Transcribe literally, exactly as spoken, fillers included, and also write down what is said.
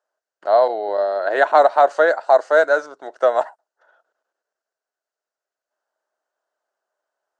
اه وهي حر حرفيا حرفيا أزمة مجتمع.